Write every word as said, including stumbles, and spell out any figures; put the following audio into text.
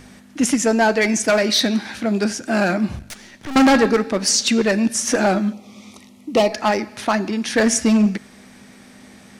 This is another installation from, the, um, from another group of students um, that I find interesting.